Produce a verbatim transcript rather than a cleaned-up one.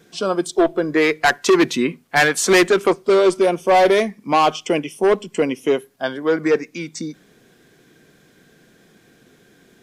of its open day activity, and it's slated for Thursday and Friday, March twenty-fourth to twenty-fifth, and it will be at the E T